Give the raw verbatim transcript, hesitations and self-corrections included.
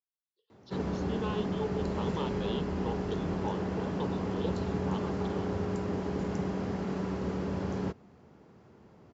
陳師奶要去跑馬地，落景台搵個朋友一齊打麻雀。